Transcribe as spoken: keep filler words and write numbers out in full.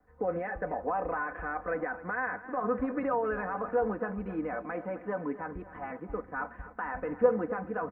ตัวนี้จะบอกว่าราคาประหยัดมากบอกทุกคลิปวิดีโอเลยนะครับว่าเครื่องมือช่างที่ดีเนี่ยไม่ใช่เครื่องมือช่างที่แพงที่สุดครับแต่เป็นเครื่องมือช่างที่เรา